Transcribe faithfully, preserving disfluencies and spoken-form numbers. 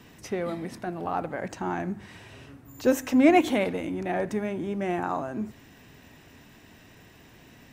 too, and we spend a lot of our time just communicating, you know, doing email and